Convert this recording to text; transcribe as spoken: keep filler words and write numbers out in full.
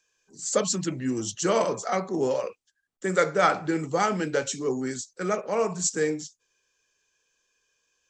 substance abuse, drugs, alcohol, things like that, the environment that you were with, a lot, all of these things